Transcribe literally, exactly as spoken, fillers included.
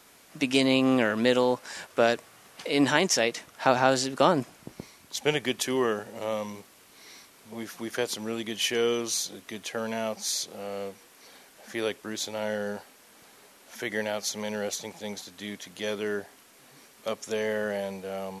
beginning or middle, but in hindsight, how how's it gone? It's been a good tour. Um, we've we've had some really good shows, good turnouts. Uh, I feel like Bruce and I are figuring out some interesting things to do together up there, and um,